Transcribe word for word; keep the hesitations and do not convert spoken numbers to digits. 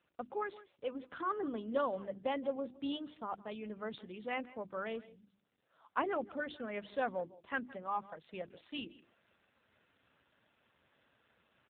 Of course, it was commonly known that Benda was being sought by universities and corporations. I know personally of several tempting offers he had received.